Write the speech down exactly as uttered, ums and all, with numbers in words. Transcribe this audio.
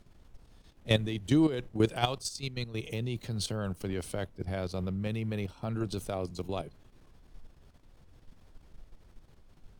And they do it without seemingly any concern for the effect it has on the many, many hundreds of thousands of lives.